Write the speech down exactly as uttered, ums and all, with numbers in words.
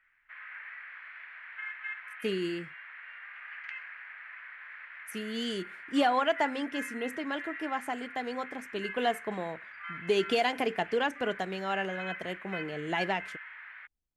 Sí. Sí, y ahora también que si no estoy mal, creo que va a salir también otras películas como de que eran caricaturas, pero también ahora las van a traer como en el live action.